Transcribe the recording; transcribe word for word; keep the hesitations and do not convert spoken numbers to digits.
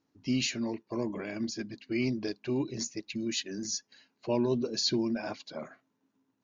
Additional programs between the two institutions followed soon after.